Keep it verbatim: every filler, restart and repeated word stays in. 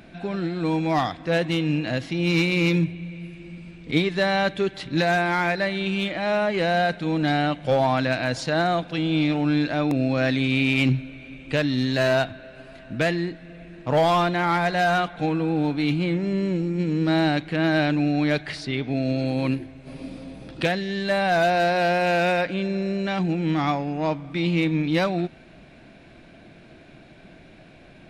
كل معتد أثيم إذا تتلى عليه آياتنا قال أساطير الأولين كلا بل ران على قلوبهم ما كانوا يكسبون كلا إنهم عن ربهم يوم